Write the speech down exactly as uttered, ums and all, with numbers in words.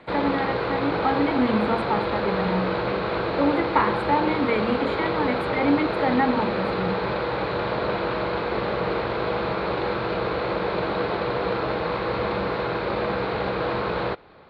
बना रखा है और मैंने ग्रीन सॉस पास्ता भी बना रखा है। तो मुझे पास्ता में वेरिएशन और एक्सपेरिमेंट्स करना बहुत पसंद है।